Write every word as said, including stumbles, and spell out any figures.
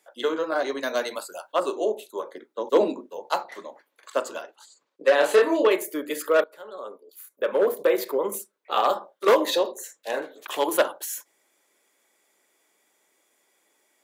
いろいろな呼び名がありますが、まず大きく分けると、ロングとアップのふたつがあります。There are several ways to describe camera angles. The most basic ones are long shots and close-ups.